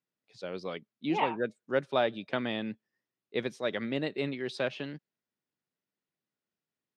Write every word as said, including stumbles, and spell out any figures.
because I was like, usually yeah. red red flag, you come in, if it's like a minute into your session,